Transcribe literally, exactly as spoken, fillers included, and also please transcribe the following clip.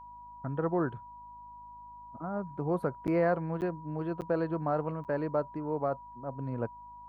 Thunderbolt. हाँ हो सकती है यार, मुझे मुझे तो पहले जो मार्वल में पहली बात थी वो बात अब नहीं लगती।